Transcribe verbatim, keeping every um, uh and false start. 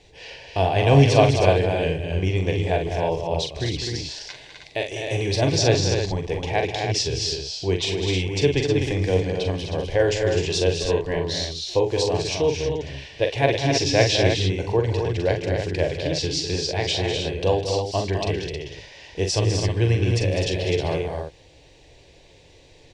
Uh, I know he talked about it in a, a meeting that he had with all of us priests. And he was emphasizing the point that catechesis, which we typically think of in terms of our parish religious ed programs focused on children, that catechesis actually, according to the directory for catechesis, is actually an adult undertaking. It's something we really need to educate our